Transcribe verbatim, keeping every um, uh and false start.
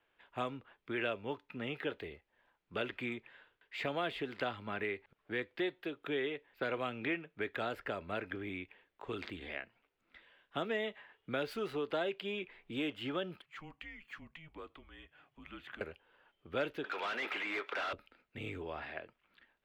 हम पीड़ा मुक्त नहीं करते, बल्कि क्षमाशीलता हमारे व्यक्तित्व के सर्वांगीण विकास का मार्ग भी खोलती है। हमें महसूस होता है कि ये जीवन छोटी छोटी बातों में उलझकर व्यर्थ गंवाने के लिए प्राप्त नहीं हुआ है।